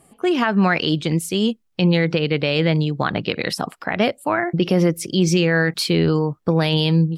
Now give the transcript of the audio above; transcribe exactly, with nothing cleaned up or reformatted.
likely have more agency in your day-to-day than you want to give yourself credit for, because it's easier to blame